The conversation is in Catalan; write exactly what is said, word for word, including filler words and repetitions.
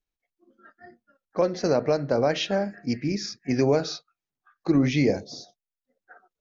Consta de planta baixa i pis i dues crugies.